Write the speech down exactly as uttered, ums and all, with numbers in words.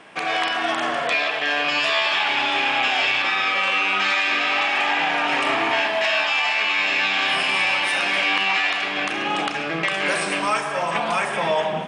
This is my fault, my fault.